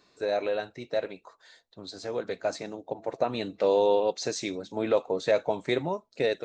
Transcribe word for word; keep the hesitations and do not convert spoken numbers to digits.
de darle el antitérmico. Entonces se vuelve casi en un comportamiento obsesivo, es muy loco. O sea, confirmo que de